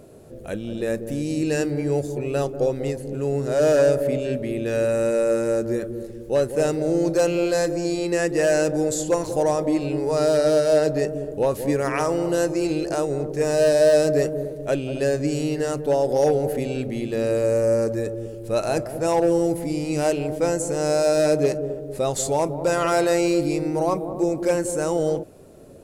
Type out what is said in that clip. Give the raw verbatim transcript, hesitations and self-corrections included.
التي لم يخلق مثلها في البلاد وثمود الذين جابوا الصخر بالواد وفرعون ذي الأوتاد الذين طغوا في البلاد فأكثروا فيها الفساد فصب عليهم ربك سوط